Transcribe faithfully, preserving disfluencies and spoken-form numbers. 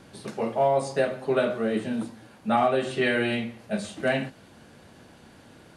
Support all STEP collaborations, knowledge sharing, and strength